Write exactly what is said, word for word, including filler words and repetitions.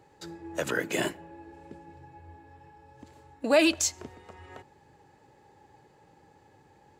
ever again. Wait!